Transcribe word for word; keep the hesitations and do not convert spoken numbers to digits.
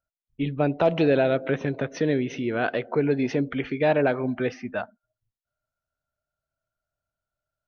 Il vantaggio della rappresentazione visiva è quello di semplificare la complessità.